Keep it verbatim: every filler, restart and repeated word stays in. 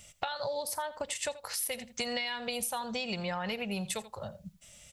Ben Oğuzhan Koç'u çok sevip dinleyen bir insan değilim ya. Ne bileyim çok